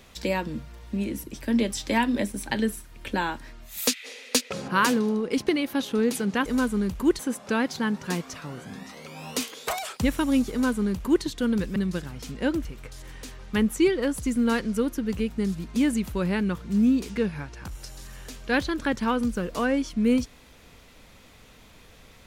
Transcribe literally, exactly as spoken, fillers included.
sterben. Wie ist, ich könnte jetzt sterben, es ist alles klar. Hallo, ich bin Eva Schulz und das ist immer so eine gutes Deutschland dreitausend. Hier verbringe ich immer so eine gute Stunde mit meinen Bereichen, irgendwie. Mein Ziel ist, diesen Leuten so zu begegnen, wie ihr sie vorher noch nie gehört habt. Deutschland dreitausend soll euch, mich